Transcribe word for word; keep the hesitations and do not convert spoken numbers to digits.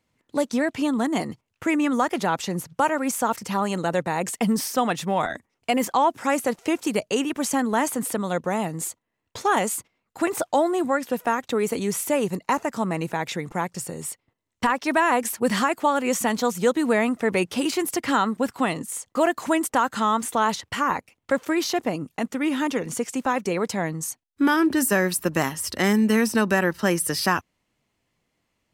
Like European linen, premium luggage options, buttery soft Italian leather bags, and so much more. And is all priced at fifty to eighty percent less than similar brands. Plus, Quince only works with factories that use safe and ethical manufacturing practices. Pack your bags with high-quality essentials you'll be wearing for vacations to come with Quince. Go to quince.com slash pack for free shipping and three sixty-five day returns. Mom deserves the best, and there's no better place to shop.